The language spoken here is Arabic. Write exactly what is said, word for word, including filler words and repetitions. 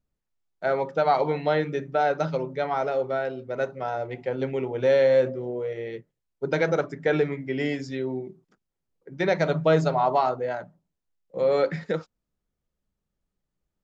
آه، مجتمع اوبن مايندد بقى، دخلوا الجامعة لقوا بقى البنات ما بيكلموا الولاد و... والدكاترة بتتكلم انجليزي، والدنيا كانت بايظة مع بعض يعني. و...